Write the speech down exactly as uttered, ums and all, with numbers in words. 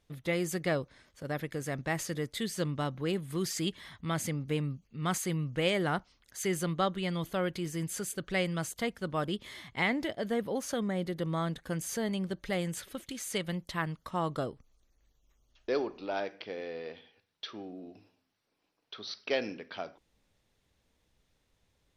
days ago. South Africa's ambassador to Zimbabwe, Vusi Masimbela, says Zimbabwean authorities insist the plane must take the body, and they've also made a demand concerning the plane's fifty-seven ton cargo. They would like uh, to to scan the cargo.